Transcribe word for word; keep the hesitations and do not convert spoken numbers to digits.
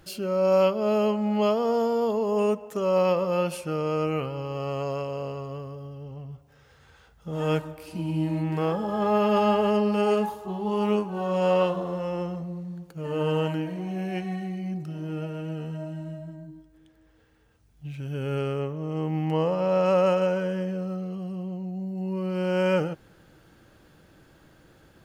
שמע אותה שרה, הקימה לחורבן גן עדן. Jeremiah